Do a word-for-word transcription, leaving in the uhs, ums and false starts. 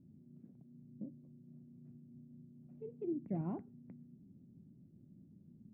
Kitty kitty drop.